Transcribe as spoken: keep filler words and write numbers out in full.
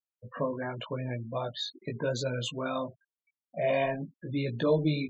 the program, twenty-nine bucks. It does that as well. And the Adobe